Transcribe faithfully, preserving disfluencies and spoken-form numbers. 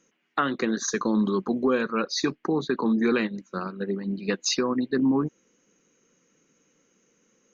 Anche nel secondo dopoguerra si oppose con violenza alle rivendicazioni del movimento.